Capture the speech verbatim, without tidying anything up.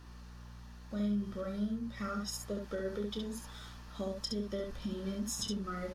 When Brain passed, the Burbages halted their payments to Mark